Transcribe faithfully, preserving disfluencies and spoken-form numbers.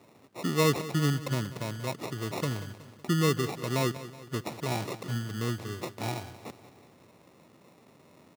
To those two intent on what she was saying, she noticed the light which flashed in the Moses' eyes.